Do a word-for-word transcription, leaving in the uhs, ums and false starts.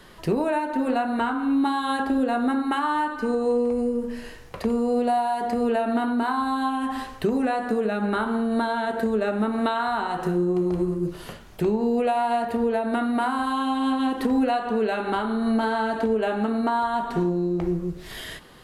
Tula tula mama, tula mama tu. Tula tula mama, tula tula mama, tula mama tu. Tula tula mama, tula tula mama, tula mama tu.